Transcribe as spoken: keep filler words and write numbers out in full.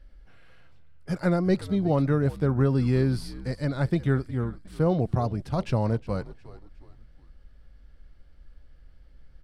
And, and that makes me wonder if there really is, and I think your your film will probably touch on it, but